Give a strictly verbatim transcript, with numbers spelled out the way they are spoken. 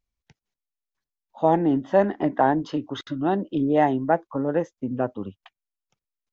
Joan nintzen eta hantxe ikusi nuen ilea hainbat kolorez tindaturik.